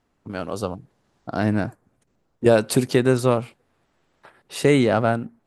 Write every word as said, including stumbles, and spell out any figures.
Bilmiyorum o zaman. Aynen. Ya Türkiye'de zor. Şey ya ben